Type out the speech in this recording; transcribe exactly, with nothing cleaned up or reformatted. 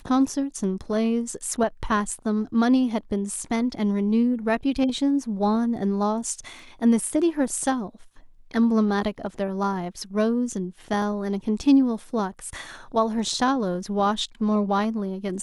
Concerts and plays swept past them, money had been spent and renewed, reputations won and lost, and the city herself, emblematic of their lives, rose and fell in a continual flux, while her shallows washed more widely against